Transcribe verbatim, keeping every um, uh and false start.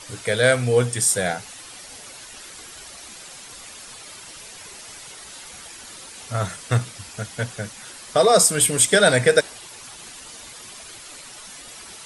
الكلام وقلت الساعة. خلاص مش مشكلة، أنا كده